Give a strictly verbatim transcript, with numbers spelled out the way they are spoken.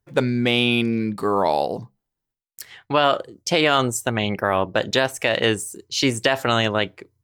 the main girl. Well, Taeyeon's the main girl, but Jessica is, she's definitely like